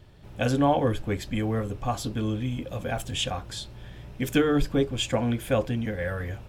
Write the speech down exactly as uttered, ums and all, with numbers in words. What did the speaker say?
As in all earthquakes, be aware of the possibility of aftershocks if the earthquake was strongly felt in your area.